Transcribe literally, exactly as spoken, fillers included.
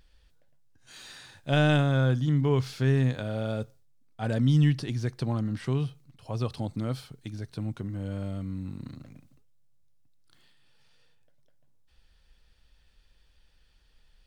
Euh, Limbo fait euh, à la minute exactement la même chose, trois heures trente-neuf, exactement comme... Euh...